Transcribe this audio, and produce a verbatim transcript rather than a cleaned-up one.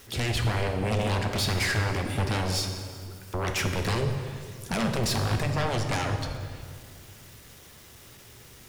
case where you're really one hundred percent sure that it is what should be done? I don't think so. I think there is doubt.